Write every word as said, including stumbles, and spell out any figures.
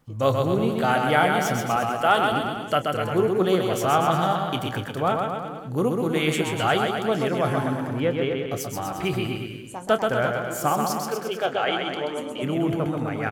बहूनि कार्याणि सम्पादितानि तत्र गुरुकुले वसामः इति कृत्वा गुरुकुलेषु दायित्वनिर्वहणं क्रियते अस्माभिः। तत्र सांस्कृतिकदायित्वं निरूढं मया।